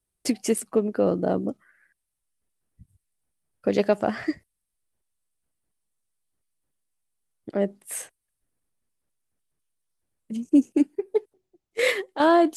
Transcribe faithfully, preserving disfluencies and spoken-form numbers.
Türkçesi komik oldu ama. Koca kafa. Evet. Aa,